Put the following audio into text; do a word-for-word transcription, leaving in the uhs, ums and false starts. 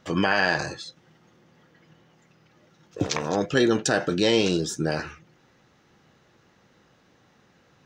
for mine. I don't play them type of games now.